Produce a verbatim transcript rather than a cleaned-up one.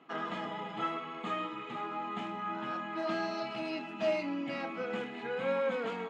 I believe they never could.